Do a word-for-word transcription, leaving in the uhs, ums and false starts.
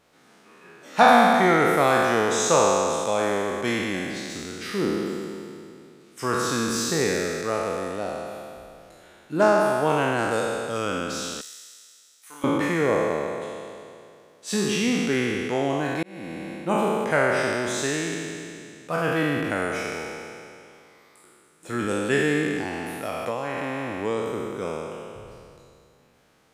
Having purified your souls by your obedience to the truth, for a sincere brotherly love, love one another earnestly, from a pure heart, since you've been born again, not of perishable seed, but of imperishable, through the living and abiding word of God.